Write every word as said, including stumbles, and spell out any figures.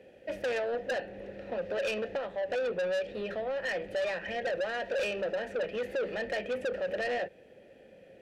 เซลล์แบบของตัวเองหรือเปล่าเขาไปอยู่บนเวทีเขาก็อาจจะอยากให้แบบว่าตัวเองแบบว่าสวยที่สุดมั่นใจที่สุดเขาจะได้แบบ